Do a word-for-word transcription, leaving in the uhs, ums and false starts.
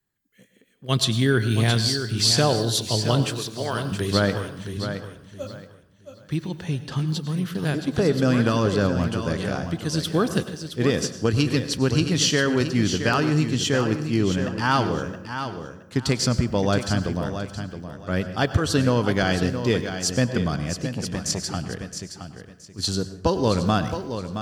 once a year he once has year he, he sells has, he a sells lunch with Warren, basically. Right, right, right. People pay tons of money for that. People pay a million dollars out lunch with that guy because it's worth it. It is what he can what he can share with you, the value he can share with you in an hour. An hour could take some people a lifetime to learn. Right? I personally know of a guy that did spent the money. I think he spent six hundred, which is a boatload of money.